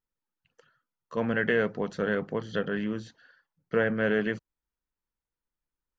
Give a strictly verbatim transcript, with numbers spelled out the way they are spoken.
Community airports are airports that are used primarily for